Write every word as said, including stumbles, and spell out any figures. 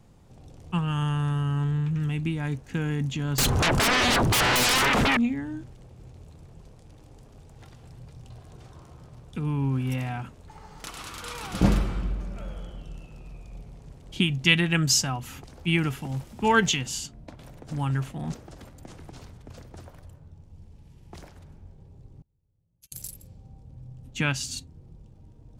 Um, maybe I could just here. Ooh, yeah. He did it himself. Beautiful. Gorgeous. Wonderful. Just